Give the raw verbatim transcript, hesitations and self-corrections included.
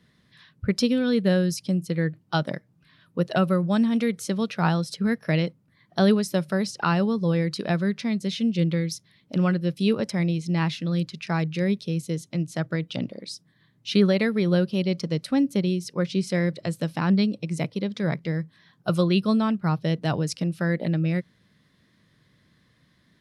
particularly those considered other. With over one hundred civil trials to her credit, Ellie was the first Iowa lawyer to ever transition genders and one of the few attorneys nationally to try jury cases in separate genders. She later relocated to the Twin Cities, where she served as the founding executive director of a legal nonprofit that was conferred an American